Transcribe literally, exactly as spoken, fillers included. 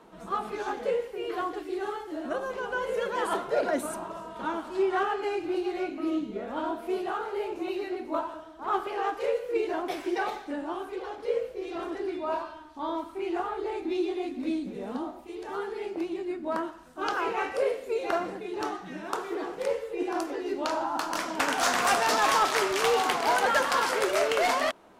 Enfilante, filante, filante. Non, non, non, non, tu restes, tu restes. Enfilant l'aiguille, l'aiguille, enfilant l'aiguille du bois. Enfilant, filante, filante, enfilant, filante du bois. Enfilant l'aiguille, l'aiguille, enfilant l'aiguille du bois. Enfilant, filante, filante, enfilant, filante du bois.